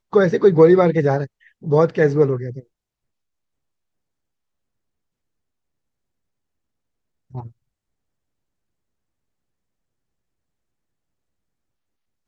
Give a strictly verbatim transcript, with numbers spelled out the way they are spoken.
को ऐसे कोई गोली मार के जा रहा है, बहुत कैजुअल हो गया था। हाँ